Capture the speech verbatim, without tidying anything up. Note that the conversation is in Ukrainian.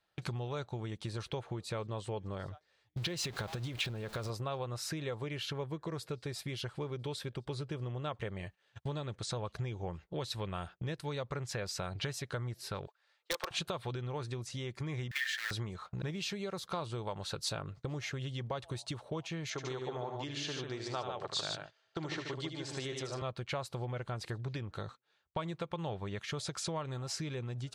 молекули, які зіштовхуються одна з одною. Джесіка, та дівчина, яка зазнала насилля, вирішила використати свій жахливий досвід у позитивному напрямі. Вона написала книгу. Ось вона, «Не твоя принцеса», Джесіка Мітчелл. Я прочитав один розділ цієї книги і більше не зміг. Навіщо я розказую вам усе це? Тому що її батько Стів хоче, щоб якомога більше людей знало про це. Тому що подібне стається занадто часто в американських будинках. Пані та панове, якщо сексуальне насилля над дітьми